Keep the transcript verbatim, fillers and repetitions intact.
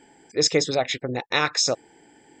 This case was actually from the axle.